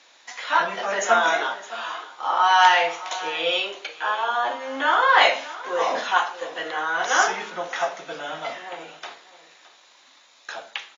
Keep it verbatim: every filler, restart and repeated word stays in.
cut the banana. I think a knife will cut the banana. See if it'll cut the banana. Okay. Cut.